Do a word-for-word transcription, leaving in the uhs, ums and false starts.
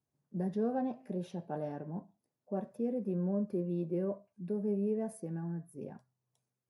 Da giovane cresce a Palermo, quartiere di Montevideo dove vive assieme a una zia.